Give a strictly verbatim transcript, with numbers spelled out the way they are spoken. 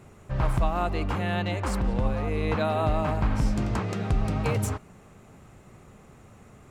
how far they can exploit us. It's